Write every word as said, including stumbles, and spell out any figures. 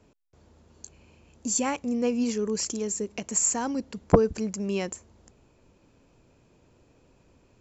я ненавижу русский язык это самый тупой предмет